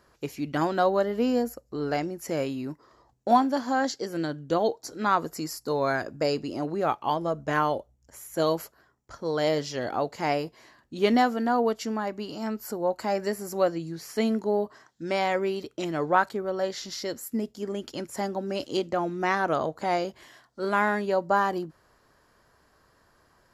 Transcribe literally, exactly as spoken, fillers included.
If you don't know what it is, let me tell you. On the Hush is an adult novelty store, baby, and we are all about self-pleasure, okay? You never know what you might be into, okay? This is whether you single, married, in a rocky relationship, sneaky link entanglement, it don't matter, okay? Learn your body.